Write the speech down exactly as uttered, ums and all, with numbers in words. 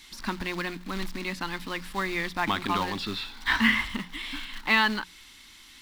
company, Women's Media Center, for like four years back My in college. My condolences. And